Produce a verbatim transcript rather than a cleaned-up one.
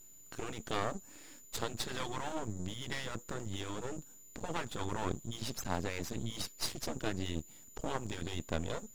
그러니까 전체적으로 미래의 어떤 예언은 포괄적으로 이십사 장에서 이십칠 장까지 포함되어 있다면